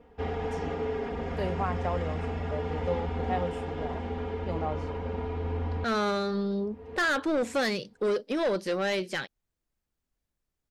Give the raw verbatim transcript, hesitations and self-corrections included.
对话交流什么的，也都不太会需要用到这个。嗯，大部分我因为我只会讲